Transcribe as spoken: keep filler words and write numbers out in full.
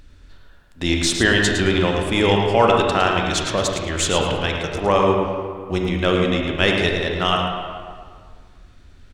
The experience of doing it on the field, part of the timing is trusting yourself to make the throw when you know you need to make it and not